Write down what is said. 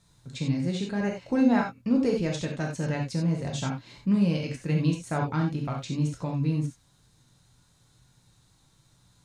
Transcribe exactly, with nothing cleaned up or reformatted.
vaccineze și care, culmea, nu te-ai fi așteptat să reacționeze așa. Nu e extremist sau antivaccinist convins